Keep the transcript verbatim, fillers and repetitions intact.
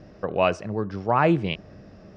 it was, and we're driving